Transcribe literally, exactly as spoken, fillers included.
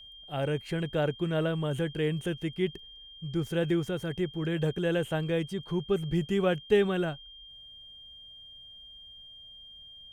आरक्षण कारकुनाला माझं ट्रेनचं तिकीट दुसऱ्या दिवसासाठी पुढे ढकलायला सांगायची खूपच भीती वाटतेय मला.